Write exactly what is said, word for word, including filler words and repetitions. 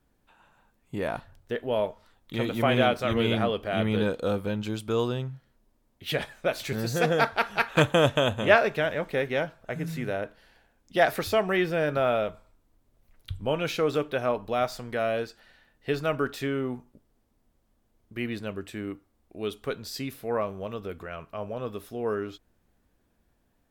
Yeah. They, well, come you, to you find mean, out it's not really mean, the helipad. You mean but... a Avengers building? Yeah, that's true. yeah, they can. Okay, yeah, I can see that. Yeah, for some reason, uh, Mona shows up to help blast some guys. His number two, B B's number two, was putting C four on one of the ground on one of the floors.